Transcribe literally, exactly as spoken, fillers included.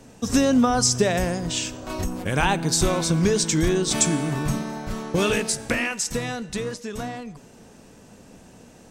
Thin mustache, and I could solve some mysteries too. Well, it's Bandstand Disneyland.